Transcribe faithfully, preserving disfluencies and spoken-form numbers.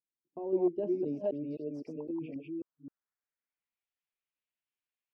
Follow your destiny to its conclusion.